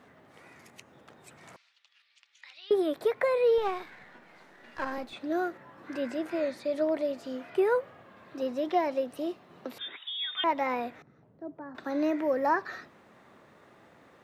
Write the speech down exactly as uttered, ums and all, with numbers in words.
अरे ये क्या कर रही है? आज ना दीदी फिर से रो रही थी। क्यों? दीदी कह रही थी उसको आ रहा है, तो पापा ने बोला